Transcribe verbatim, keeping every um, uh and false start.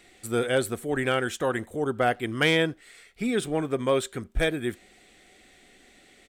the, as the 49ers starting quarterback. And man, he is one of the most competitive